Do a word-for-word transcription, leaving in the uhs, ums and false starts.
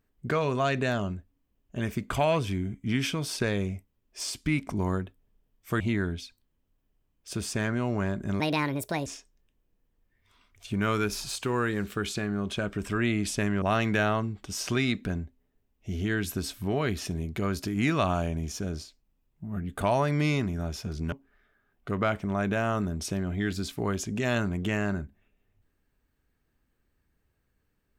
Go, lie down. And if he calls you, you shall say, Speak, Lord, for he hears. So Samuel went and lay down in his place. If you know this story in First Samuel chapter three, Samuel lying down to sleep, and he hears this voice, and he goes to Eli, and he says, Are you calling me? And Eli says, No. Go back and lie down. Then Samuel hears this voice again and again, and